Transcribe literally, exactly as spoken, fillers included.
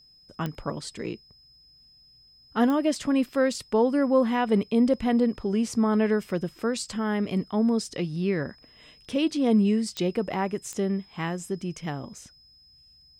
on Pearl Street. On August twenty-first, Boulder will have an independent police monitor for the first time in almost a year. K G N U's Jacob Agatston has the details.